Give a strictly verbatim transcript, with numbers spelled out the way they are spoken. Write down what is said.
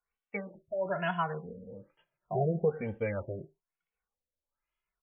they still don't know how they're being used. One interesting thing, I think,